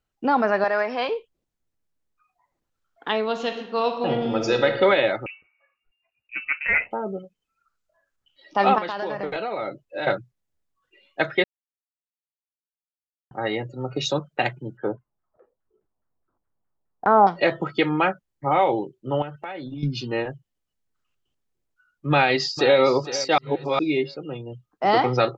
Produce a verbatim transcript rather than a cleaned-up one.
Não, mas agora eu errei? Aí você ficou É, mas aí com. vai que eu erro. Empatado, né? Tava Ah, mas empatado pô, agora. pera lá. É, é porque aí entra uma questão técnica. Ah, É porque Macau não é país, né? Mas é oficial português também, né? Foi é? colonizado